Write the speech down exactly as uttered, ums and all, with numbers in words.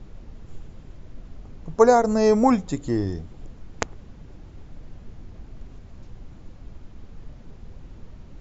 популярные мультики.